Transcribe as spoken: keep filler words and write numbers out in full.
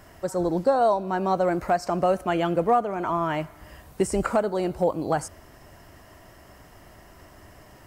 As a little girl, my mother impressed on both my younger brother and I this incredibly important lesson.